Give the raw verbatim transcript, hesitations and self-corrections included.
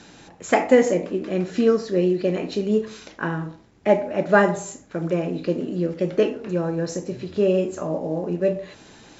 sectors and, and fields where you can actually uh, ad- advance from there. You can you can take your, your certificates or, or even